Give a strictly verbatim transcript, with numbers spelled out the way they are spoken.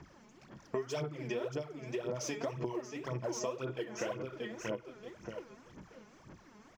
Rojak India, Rojak India, nasi campur, I salted egg crab, egg crab, egg crab.